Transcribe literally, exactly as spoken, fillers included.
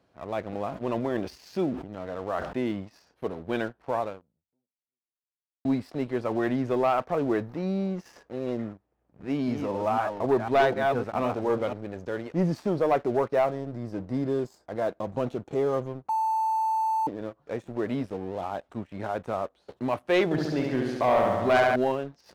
I like them a lot. When I'm wearing the suit, you know, I gotta rock these for the winter. Prada Louis sneakers, I wear these a lot. I probably wear these and these a lot. I wear black because I don't have to worry about them being as dirty. These are shoes I like to work out in. These Adidas. I got a bunch of pair of them. You know, I used to wear these a lot. Gucci high tops. My favorite sneakers are the black ones.